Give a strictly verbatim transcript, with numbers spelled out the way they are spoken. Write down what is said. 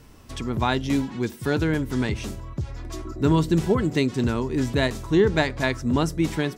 to provide you with further information. The most important thing to know is that clear backpacks must be transported